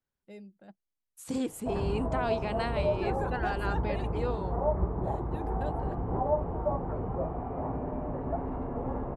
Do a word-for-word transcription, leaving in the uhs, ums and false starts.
sesenta. sesenta, oigan a Yo creo esta, que la sí. perdió. Yo creo que sí.